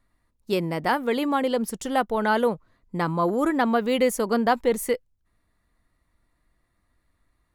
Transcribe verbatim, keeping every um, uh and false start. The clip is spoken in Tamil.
என்னதான் வெளிமாநிலம் சுற்றுலா போனாலும் நம்ம ஊரு நம்ம வீடு சுகம் தான் பெருசு.